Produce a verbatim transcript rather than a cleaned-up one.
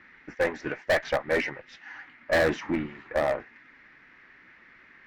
the things that affects our measurements. As we uh,